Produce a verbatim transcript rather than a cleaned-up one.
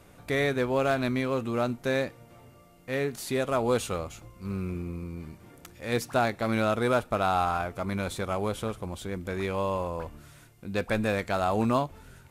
que devora enemigos durante el Sierra Huesos. Mm, esta camino de arriba es para el camino de Sierra Huesos, como siempre digo, depende de cada uno.